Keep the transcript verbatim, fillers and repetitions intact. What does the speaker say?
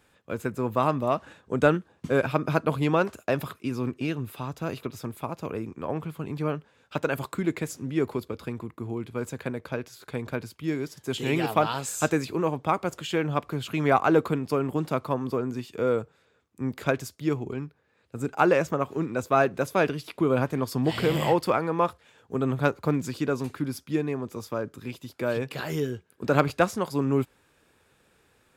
weil es halt so warm war. Und dann äh, haben, hat noch jemand, einfach so ein Ehrenvater, ich glaube, das war ein Vater oder irgendein Onkel von irgendjemandem, hat dann einfach kühle Kästen Bier kurz bei Trinkgut geholt, weil es ja keine kaltes, kein kaltes Bier ist. Ist der schnell Digga, hingefahren, was? Hat er sich unten auf den Parkplatz gestellt und hat geschrieben, ja, alle können, sollen runterkommen, sollen sich äh, ein kaltes Bier holen. Dann sind alle erstmal nach unten. Das war halt, das war halt richtig cool, weil er hat ja noch so Mucke im Auto angemacht und dann kann, konnte sich jeder so ein kühles Bier nehmen und das war halt richtig geil. Geil. Und dann habe ich das noch so null